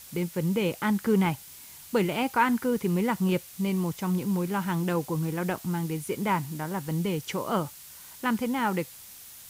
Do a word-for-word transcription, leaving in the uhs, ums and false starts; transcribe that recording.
đến vấn đề an cư này. Bởi lẽ có an cư thì mới lạc nghiệp, nên một trong những mối lo hàng đầu của người lao động mang đến diễn đàn đó là vấn đề chỗ ở. Làm thế nào để